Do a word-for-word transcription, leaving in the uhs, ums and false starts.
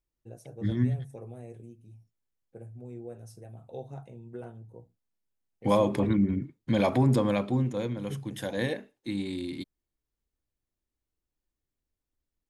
La saco también en forma de Ricky, pero es muy buena, se llama Hoja en Blanco. Ese Wow, pues libro. mm, me lo apunto, me lo apunto, eh, me lo escucharé y,